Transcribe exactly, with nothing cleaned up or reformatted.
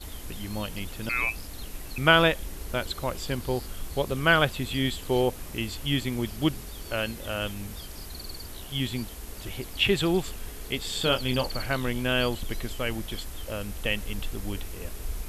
that you might need to know. Mallet, that's quite simple. What the mallet is used for is using with wood and um, using to hit chisels. It's certainly not for hammering nails because they will just um, dent into the wood here.